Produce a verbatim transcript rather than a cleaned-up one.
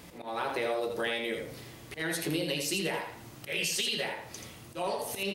all out there, all look brand new. Parents come in, they see that. They see that. Don't think